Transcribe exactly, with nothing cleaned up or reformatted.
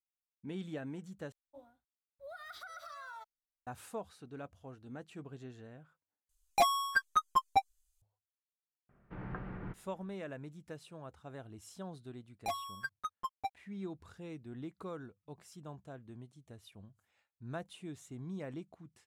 Mais il y a méditation. La force de l'approche de Mathieu Brégégère, formé à la méditation à travers les sciences de l'éducation, puis auprès de l'école occidentale de méditation, Mathieu s'est mis à l'écoute